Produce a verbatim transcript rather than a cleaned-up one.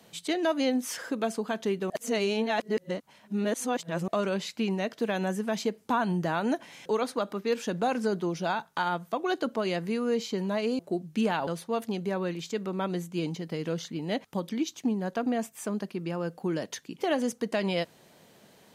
No więc chyba słuchacze idą coś o roślinę, która nazywa się pandan. Urosła po pierwsze bardzo duża, a w ogóle to pojawiły się na jej białe, dosłownie białe liście, bo mamy zdjęcie tej rośliny. Pod liśćmi natomiast są takie białe kuleczki. Teraz jest pytanie,